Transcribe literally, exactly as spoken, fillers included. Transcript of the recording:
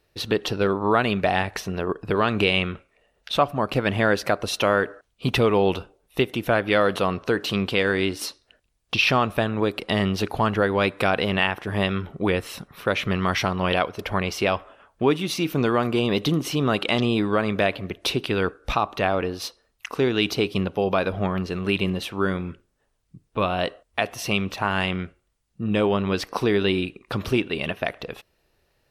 a bit to the running backs and the the run game. Sophomore Kevin Harris got the start. He totaled fifty-five yards on thirteen carries. Deshaun Fenwick and Zaquandre White got in after him, with freshman Marshawn Lloyd out with a torn A C L. What did you see from the run game? It didn't seem like any running back in particular popped out as clearly taking the bull by the horns and leading this room. But at the same time, no one was clearly completely ineffective.